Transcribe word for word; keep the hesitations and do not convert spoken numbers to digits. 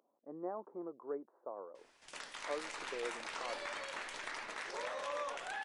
And now came a great sorrow, hard to bear than poverty.